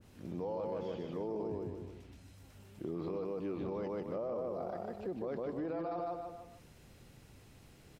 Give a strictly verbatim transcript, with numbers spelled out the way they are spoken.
Noite, noite. E os outros dezoito, não, vai que mãe, tu vira lá.